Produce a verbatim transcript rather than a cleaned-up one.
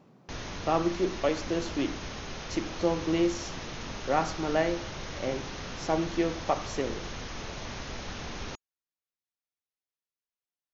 Barbecued Oysters with Chipotle Glaze, Ras Malai, and Samgyeopsal.